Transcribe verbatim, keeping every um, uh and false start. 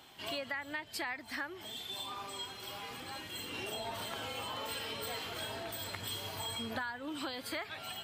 केदारनाथ चार धाम। दारुण হয়েছে।